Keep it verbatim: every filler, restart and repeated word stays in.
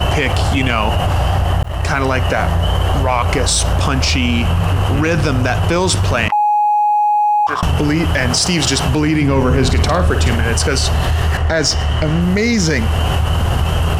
pick, you know, kind of like that raucous, punchy rhythm that Phil's playing. Just bleed, and Steve's just bleeding over his guitar for two minutes because as amazing